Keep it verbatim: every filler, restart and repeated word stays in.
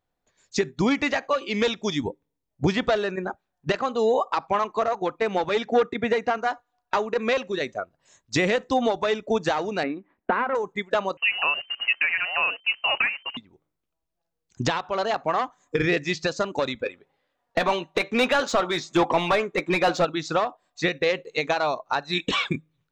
से दुईटी जाक इमेल को जीवो बुझी पारलेनी ना देखंतु आपणकर गोटे मोबाइल को ओटीपी जाइतांदा आ गोटे मेल को जाइतांदा जेहेतु मोबाइल को जाऊ नाही तार ओटीपीटा मत जहा फल आपण रेजिस्ट्रेशन करि परिबे एवं टेक्निकल सर्विस जो कंबाइंड टेक्निकल सर्विस रो से डेट ग्यारह आज